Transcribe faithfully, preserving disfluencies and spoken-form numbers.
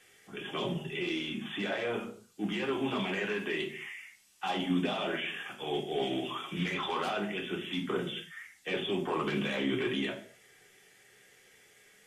¿no? Eh, si hay, hubiera una manera de ayudar o, o mejorar esas cifras, eso probablemente ayudaría.